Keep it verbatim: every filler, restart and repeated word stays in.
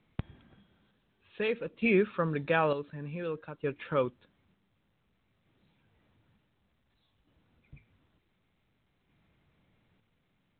Save a thief from the gallows and he will cut your throat.